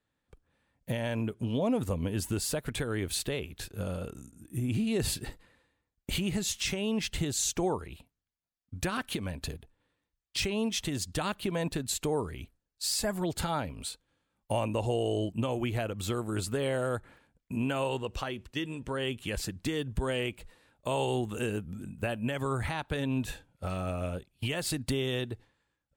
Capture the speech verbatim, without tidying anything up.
And one of them is the Secretary of State. Uh, he is he has changed his story, documented, changed his documented story several times on the whole. No, we had observers there. No, the pipe didn't break. Yes, it did break. Oh, the, that never happened. Uh, yes, it did.